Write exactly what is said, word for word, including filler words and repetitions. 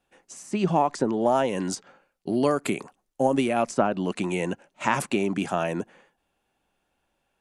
Seahawks and Lions lurking on the outside looking in, half game behind